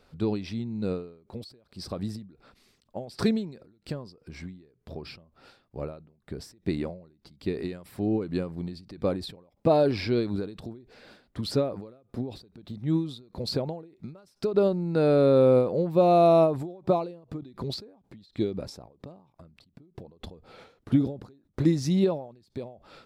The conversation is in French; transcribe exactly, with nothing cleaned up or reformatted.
d'origine euh, concert qui sera visible en streaming le quinze juillet prochain. Voilà, donc c'est payant, les tickets et infos. Eh bien, vous n'hésitez pas à aller sur leur page et vous allez trouver tout ça. Voilà pour cette petite news concernant les Mastodon. Euh, on va vous reparler un peu des concerts puisque bah, ça repart un petit peu pour notre plus grand prix. Plaisir, en espérant